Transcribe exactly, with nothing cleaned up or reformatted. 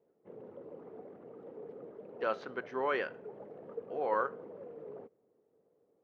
Dustin Pedroia, or